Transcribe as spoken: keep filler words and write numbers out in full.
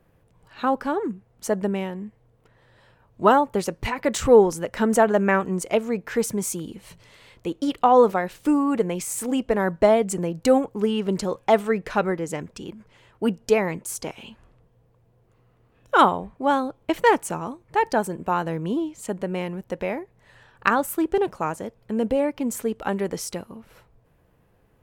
"How come?" said the man. "Well, there's a pack of trolls that comes out of the mountains every Christmas Eve. They eat all of our food, and they sleep in our beds, and they don't leave until every cupboard is emptied. We daren't stay." "Oh, well, if that's all, that doesn't bother me," said the man with the bear. "I'll sleep in a closet, and the bear can sleep under the stove."